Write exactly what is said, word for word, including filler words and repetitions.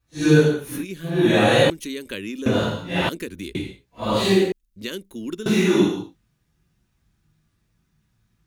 ഇത് free hand വ്യായാമം ചെയ്യാൻ കഴിയില്ല ഞാൻ കരുതിയേ. ഞാൻ കൂടുതൽ ചെയ്തു.